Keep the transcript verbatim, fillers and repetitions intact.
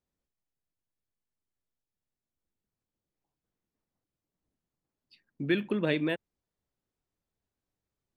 बिल्कुल भाई। मैं